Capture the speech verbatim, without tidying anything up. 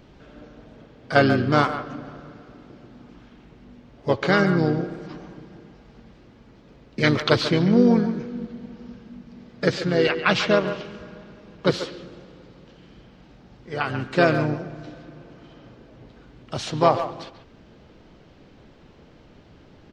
الماء. وكانوا ينقسمون اثني عشر قسم، يعني كانوا أسباط.